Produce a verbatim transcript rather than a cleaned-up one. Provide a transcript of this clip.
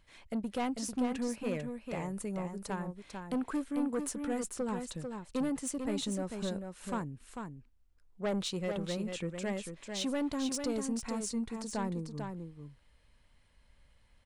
and began to smooth her hair, dancing all the time, and quivering with suppressed laughter, in anticipation of her fun. When she had arranged her dress, she went downstairs and passed into the dining room.